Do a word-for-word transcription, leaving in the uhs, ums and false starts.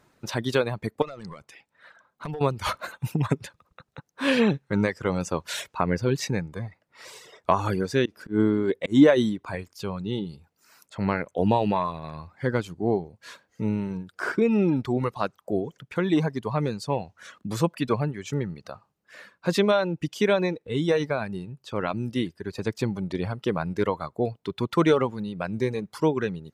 자기 전에 한 백 번 하는 것 같아. 한 번만 더, 한 번만 더. 맨날 그러면서 밤을 설치는데, 아, 요새 그 에이아이 발전이 정말 어마어마해가지고, 음, 큰 도움을 받고 또 편리하기도 하면서 무섭기도 한 요즘입니다. 하지만 비키라는 에이아이가 아닌 저 람디 그리고 제작진분들이 함께 만들어가고 또 도토리 여러분이 만드는 프로그램이니까